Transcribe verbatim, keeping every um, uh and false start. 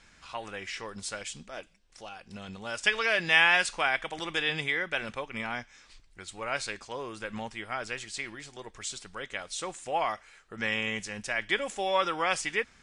holiday shortened session, but flat nonetheless. Take a look at NASDAQ, up a little bit in here, better than a poke in the eye. Is what I say closed at multi-year highs. As you can see, reached a little persistent breakout. So far, remains intact. Ditto for the Rusty. Did